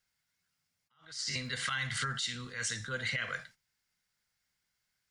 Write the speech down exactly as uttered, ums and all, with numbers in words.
Augustine defined virtue as a good habit.